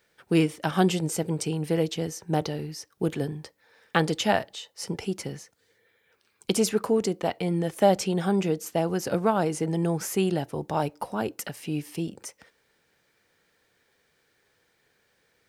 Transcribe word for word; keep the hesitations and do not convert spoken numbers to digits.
with one hundred seventeen villages, meadows, woodland, and a church, Saint Peter's. It is recorded that in the thirteen hundreds there was a rise in the North Sea level by quite a few feet.